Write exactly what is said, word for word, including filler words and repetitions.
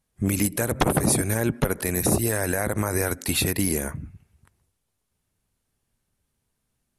Militar profesional, pertenecía al arma de artillería.